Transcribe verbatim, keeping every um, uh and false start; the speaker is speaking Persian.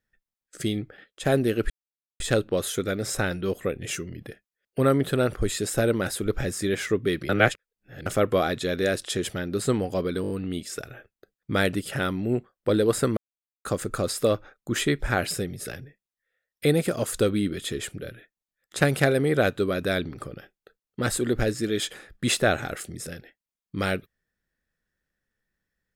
فیلم چند دقیقه پیش از باز شدن صندوق را نشون میده. اونا میتونن پشت سر مسئول پذیرش رو ببینن. نفر با عجله از چشمانداز مقابل اون میگذرند. مردی کم‌مو با لباس کافه کاستا گوشه پرسه میزنه. عینک آفتابی به چشم داره. چند کلمه رد و بدل میکنند. مسئول پذیرش بیشتر حرف میزنه. مرد